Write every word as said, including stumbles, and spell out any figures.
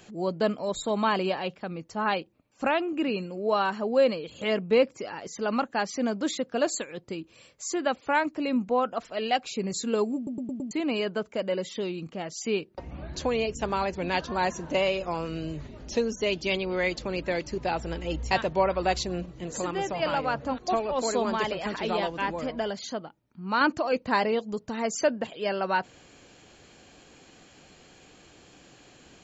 waddan oo Soomaaliya ay ka mid tahay. Frank Green waa haweeney xeer beegti ah isla markaasina dusha kala socotay sida Franklin Board of Elections loogu siinaya dadka dhalashooyinkaasi. twenty-eight Somalis were naturalized today on Tuesday, January twenty-third, two thousand eight at the Board of Elections in Columbus, Ohio. Total of forty-one different countries all over the world. Maanta ay taariikhdu tahay saddex iyo labaatan